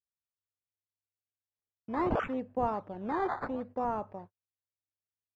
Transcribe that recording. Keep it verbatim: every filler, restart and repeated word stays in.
Настя и папа, Настя и папа.